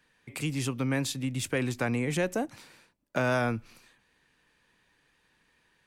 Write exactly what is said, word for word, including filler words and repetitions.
kritisch op de mensen die die spelers daar neerzetten. Uh,